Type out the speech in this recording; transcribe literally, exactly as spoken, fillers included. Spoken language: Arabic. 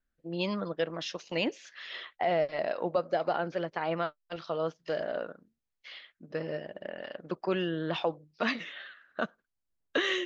مين من غير ما اشوف ناس. آه وببدأ بقى انزل اتعامل خلاص ب... ب... بكل حب.